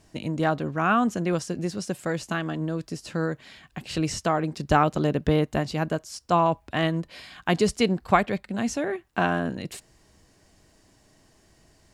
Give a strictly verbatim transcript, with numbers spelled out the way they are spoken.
in the other rounds. And it was this was the first time I noticed her actually starting to doubt a little bit, and she had that stop, and I just didn't quite recognize her. And it